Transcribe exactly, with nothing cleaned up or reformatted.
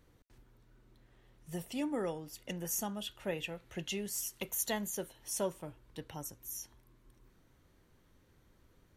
The fumaroles in the summit crater produce extensive sulfur deposits.